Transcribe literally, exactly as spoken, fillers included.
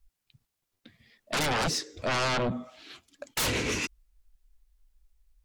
Anyways, um,